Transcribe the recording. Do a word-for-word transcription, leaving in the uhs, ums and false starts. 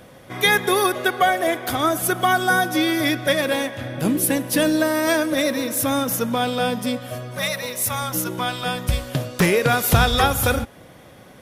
के दूत बड़े खास बालाजी, तेरे दम से चले मेरी सांस बालाजी, मेरी सांस बालाजी, तेरा साला सर